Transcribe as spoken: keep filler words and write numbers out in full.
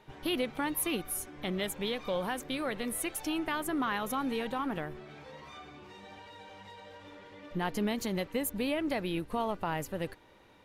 heated front seats, and this vehicle has fewer than sixteen thousand miles on the odometer. Not to mention that this B M W qualifies for the